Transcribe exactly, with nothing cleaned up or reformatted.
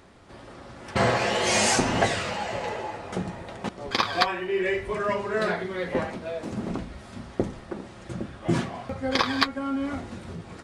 John, you need eight footer over there? Yeah, give me eight footer. Got a hammer down there?